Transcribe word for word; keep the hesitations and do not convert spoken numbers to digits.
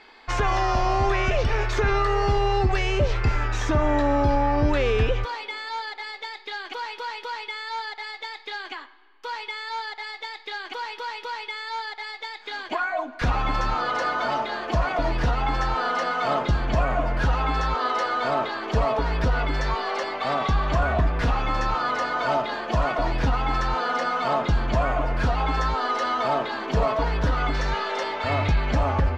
Zoe, Zoe, Zoe. Foi na hora da troca, foi, foi, foi na hora da troca, foi na hora da troca, foi, foi, foi na hora da troca. World Cup, World Cup, World Cup, World Cup, World Cup, World Cup, World Cup, World Cup.